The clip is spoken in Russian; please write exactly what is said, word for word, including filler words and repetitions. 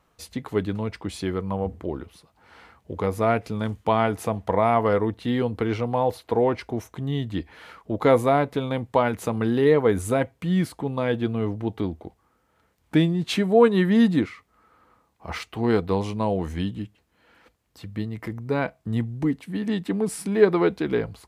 достиг в одиночку Северного полюса. Указательным пальцем правой руки он прижимал строчку в книге, указательным пальцем левой записку, найденную в бутылку. «Ты ничего не видишь?» «А что я должна увидеть?» «Тебе никогда не быть великим исследователем»,